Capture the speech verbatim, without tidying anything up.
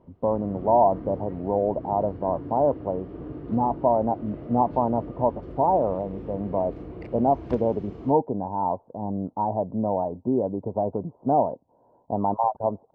burning log that had rolled out of our fireplace, not far enough, not far enough to cause a fire or anything, but enough for there to be smoke in the house, and I had no idea because I couldn't smell it. And my mom comes,